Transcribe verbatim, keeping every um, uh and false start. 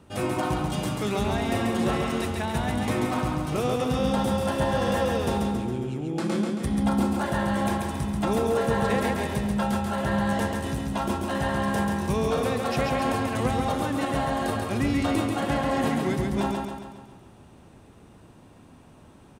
Lions ain't the kind you love.